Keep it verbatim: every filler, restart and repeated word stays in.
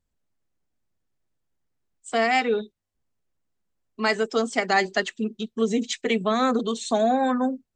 Sério? Mas a tua ansiedade tá, tipo, inclusive te privando do sono.